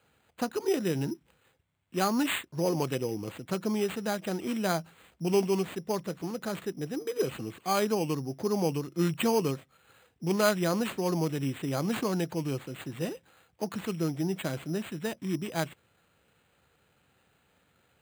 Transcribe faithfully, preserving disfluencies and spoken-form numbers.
takım üyelerinin yanlış rol modeli olması. Takım üyesi derken illa bulunduğunuz spor takımını kastetmedim, biliyorsunuz. Aile olur bu, kurum olur, ülke olur. Bunlar yanlış rol modeli ise, yanlış örnek oluyorsa size, o kısır döngünün içerisinde size iyi bir er